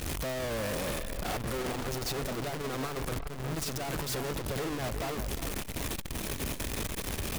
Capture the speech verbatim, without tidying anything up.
avrei una posizione da darmi una mano per pubblicitare questo evento per il Nepal.